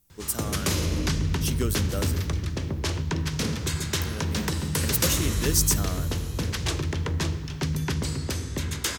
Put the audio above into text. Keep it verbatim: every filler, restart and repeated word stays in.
time, she goes and does it. You know what I mean? And especially in this time,